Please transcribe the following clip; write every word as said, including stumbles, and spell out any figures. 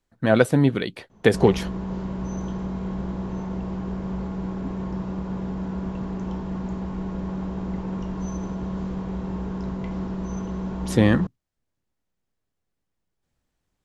Me hablas en mi break. Te escucho. Sí.